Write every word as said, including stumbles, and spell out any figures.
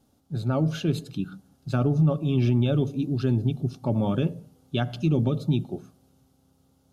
"Znał wszystkich, zarówno inżynierów i urzędników komory, jak i robotników."